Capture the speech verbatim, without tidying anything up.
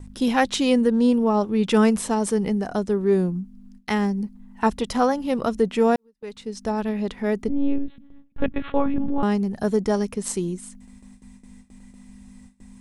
Kihachi in the meanwhile rejoined Sazan in the other room, and, after telling him of the joy with which his daughter had heard the news, put before him wine and other delicacies.